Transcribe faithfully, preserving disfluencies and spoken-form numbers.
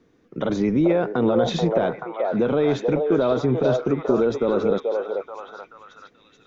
residia en la necessitat de reestructurar les infraestructures de les drassanes.